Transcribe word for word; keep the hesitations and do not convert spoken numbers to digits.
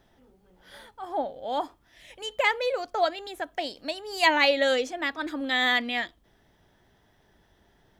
โอ้โหนี่แกไม่รู้ตัวไม่มีสติไม่มีอะไรเลยใช่ไหมตอนทำงานเนี่ย